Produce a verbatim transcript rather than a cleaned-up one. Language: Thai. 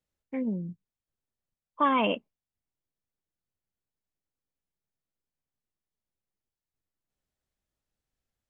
อืมใช่